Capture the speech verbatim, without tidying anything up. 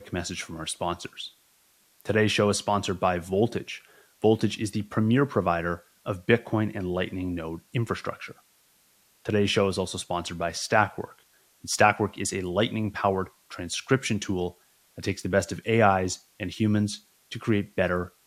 message from our sponsors. Today's show is sponsored by Voltage. Voltage is the premier provider of Bitcoin and Lightning node infrastructure. Today's show is also sponsored by Stackwork. And Stackwork is a Lightning-powered transcription tool that takes the best of A Is and humans to create better